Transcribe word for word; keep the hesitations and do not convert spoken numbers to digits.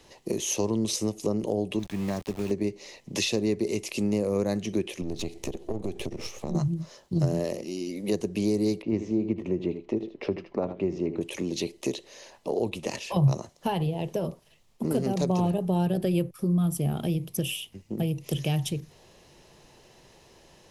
e, sorunlu sınıfların olduğu günlerde böyle bir dışarıya bir etkinliğe öğrenci götürülecektir. O götürür falan. Hı hı. E, ya da bir yere geziye gidilecektir. Çocuklar geziye götürülecektir. O gider O. falan. Her yerde o. Bu Hı hı, kadar tabii tabii. bağıra bağıra da yapılmaz ya. Ayıptır. Hı hı. Ayıptır gerçekten.